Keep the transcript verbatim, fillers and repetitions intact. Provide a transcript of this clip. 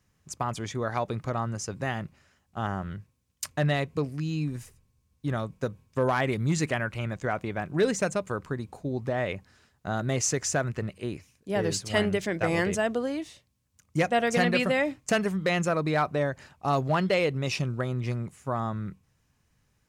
sponsors who are helping put on this event. Um, and I believe, you know, the variety of music entertainment throughout the event really sets up for a pretty cool day. Uh, May sixth, seventh, and eighth. Yeah, there's ten different bands, I believe. Yep, that are going to be there. ten different bands that'll be out there. Uh, one day admission ranging from